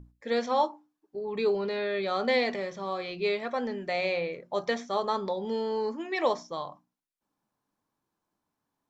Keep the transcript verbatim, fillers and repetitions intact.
그래서 우리 오늘 연애에 대해서 얘기를 해봤는데 어땠어? 난 너무 흥미로웠어.